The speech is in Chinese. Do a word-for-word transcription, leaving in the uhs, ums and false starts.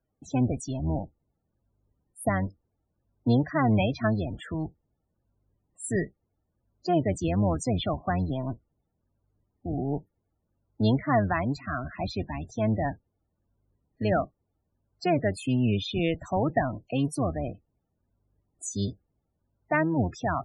天的节目。三，您看哪场演出？四，这个节目最受欢迎。五，您看晚场还是白天的？六，这个区域是头等 A 座位。七，单目票